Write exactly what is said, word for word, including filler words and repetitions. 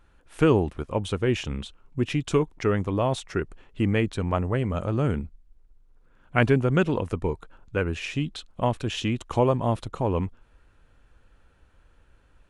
filled with observations which he took during the last trip he made to Manyuema alone. And in the middle of the book there is sheet after sheet, column after column,